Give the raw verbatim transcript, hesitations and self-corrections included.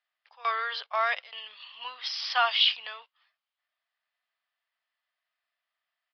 quarters are in Musashino.